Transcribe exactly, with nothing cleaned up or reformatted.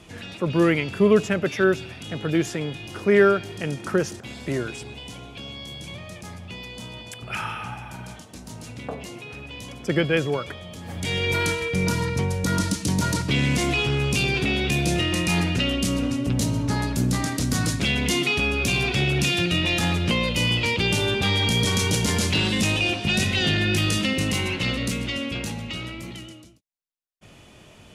for brewing in cooler temperatures and producing clear and crisp beers. It's a good day's work.